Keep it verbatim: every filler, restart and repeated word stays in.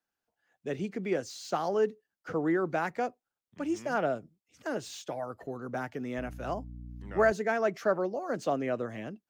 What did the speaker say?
that he could be a solid career backup, but mm-hmm. he's not a he's not a star quarterback in the N F L. No. Whereas a guy like Trevor Lawrence, on the other hand,